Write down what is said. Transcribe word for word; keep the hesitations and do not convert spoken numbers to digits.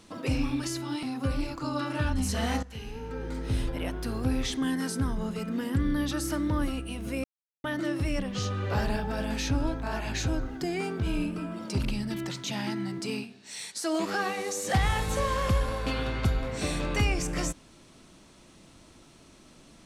Обіймами свої вилікував рани. Це ти рятуєш мене знову від мене же самої, і від мене віриш. Пара-парашут, парашут, ти мій, тільки не втрачай надій. Слухай серце.